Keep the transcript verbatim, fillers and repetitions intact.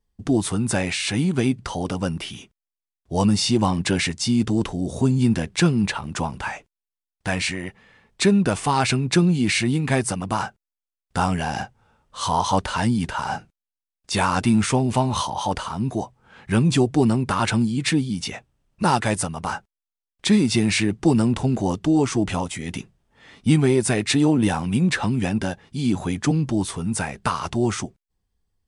不存在谁为头的问题。我们希望这是基督徒婚姻的正常状态。但是真的发生争议时应该怎么办？当然，好好谈一谈。假定双方好好谈过，仍旧不能达成一致意见，那该怎么办？这件事不能通过多数票决定，因为在只有两名成员的议会中不存在大多数。